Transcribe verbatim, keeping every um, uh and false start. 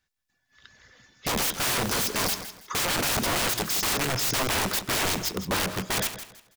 He described this as providing the most exciting single experience of my profession.